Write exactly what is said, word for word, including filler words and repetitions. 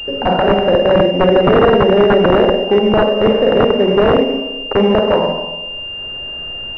aparece en w w w punto s s gate punto com.